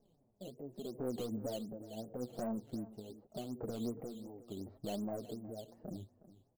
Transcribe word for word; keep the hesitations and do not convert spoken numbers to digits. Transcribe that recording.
It is reported that the latter song features uncredited vocals by Michael Jackson.